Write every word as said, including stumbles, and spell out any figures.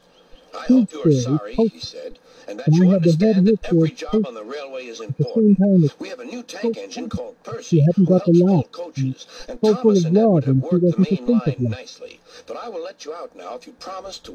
I hope you're sorry, he said, and that you understand that every job on the railway is important. We have a new tank engine called Percy, who helps build coaches, and Thomas and Edward have worked the main line nicely. But I will let you out now if you promise to